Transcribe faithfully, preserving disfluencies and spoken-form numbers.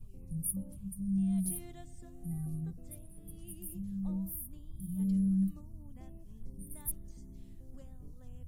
Near to the sun and the day, only to the moon at night. Well,